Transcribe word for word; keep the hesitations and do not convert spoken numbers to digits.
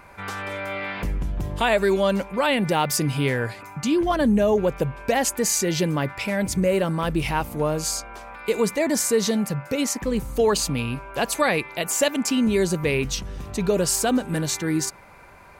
Hi everyone, Ryan Dobson here. Do you want to know what the best decision my parents made on my behalf was? It was their decision to basically force me, that's right, at seventeen years of age, to go to Summit Ministries